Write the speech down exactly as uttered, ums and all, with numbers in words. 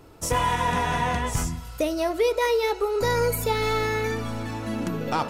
Tenham vida em abundância. A